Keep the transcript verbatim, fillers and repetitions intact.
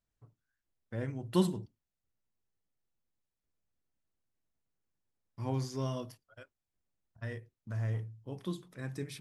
فاهم؟ وبتظبط. هو بالظبط. ده هي ده هي هو بتظبط، هي بتمشي